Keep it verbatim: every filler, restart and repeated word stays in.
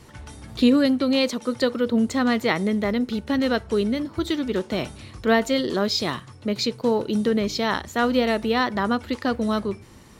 기후행동에 적극적으로 동참하지 않는다는 비판을 받고 있는 호주를 비롯해 브라질, 러시아, 멕시코, 인도네시아, 사우디아라비아, 남아프리카 공화국,